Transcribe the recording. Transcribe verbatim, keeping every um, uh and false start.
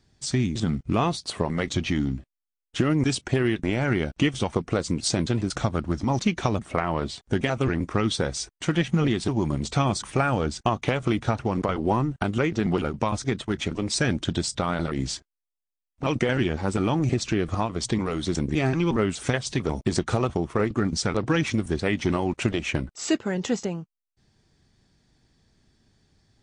Season lasts from May to June. During this period the area gives off a pleasant scent and is covered with multicolored flowers. The gathering process traditionally is a woman's task. Flowers are carefully cut one by one and laid in willow baskets, which are then sent to distilleries. Bulgaria has a long history of harvesting roses, and the annual Rose Festival is a colorful, fragrant celebration of this age-and-old tradition. Super interesting.